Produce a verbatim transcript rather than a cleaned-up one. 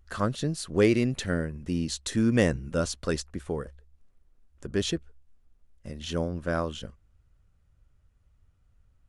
Conscience weighed in turn these two men thus placed before it, the bishop and Jean Valjean.